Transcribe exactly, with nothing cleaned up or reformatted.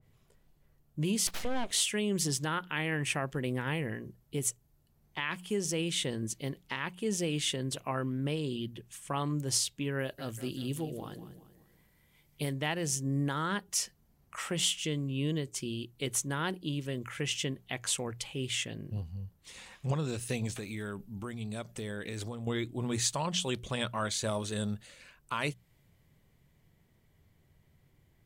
These parallax streams is not iron sharpening iron. It's accusations, and accusations are made from the spirit of the evil one. And that is not Christian unity. It's not even Christian exhortation. Mm-hmm. One of the things that you're bringing up there is when we when we staunchly plant ourselves in, I